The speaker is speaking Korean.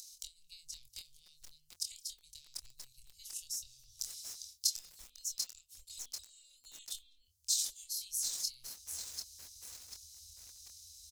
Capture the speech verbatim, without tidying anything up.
있다는 게 이제 앞에 영화하고는 차이점이다라고 얘기를 해주셨어요. 자, 그러면서 앞으로 감각을 좀 치유할 수 있을지.